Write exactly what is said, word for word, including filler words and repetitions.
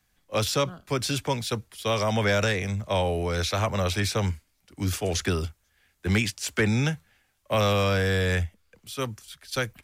Og så Nej. på et tidspunkt, så, så rammer hverdagen, og øh, så har man også ligesom udforsket det mest spændende. Og øh, så, så